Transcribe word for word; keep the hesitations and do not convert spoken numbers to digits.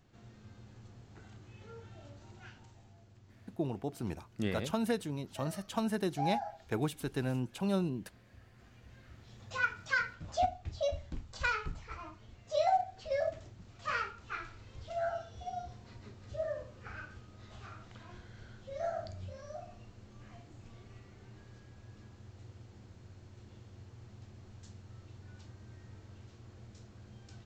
특공으로 뽑습니다. 예. 그러니까 천세 중에 전세 천세대 중에 백오십 세 때는 청년 특...